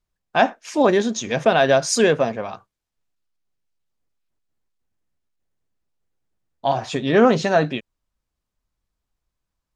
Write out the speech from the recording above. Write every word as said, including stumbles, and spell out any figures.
哎，复活节是几月份来着？四月份是吧？哦，就也就是说你现在比